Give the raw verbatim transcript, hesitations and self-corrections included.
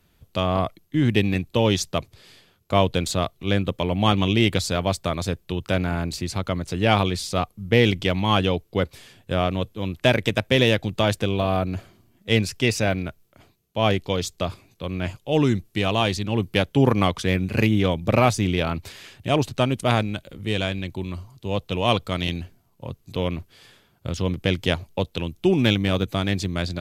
yhdennentoista kautensa lentopallon maailman liigassa ja vastaan asettuu tänään siis Hakametsän jäähallissa Belgian maajoukkue. Ja nuo on tärkeitä pelejä, kun taistellaan ensi kesän paikoista tonne olympialaisiin, olympiaturnaukseen Rio, Brasiliaan. Niin alustetaan nyt vähän vielä ennen kuin tuo ottelu alkaa, niin tuon Suomi-Belgia-ottelun tunnelmia. Otetaan ensimmäisenä